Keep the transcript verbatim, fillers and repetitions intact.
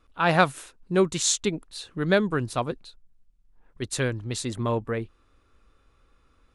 "I have no distinct remembrance of it," returned Misses Mowbray.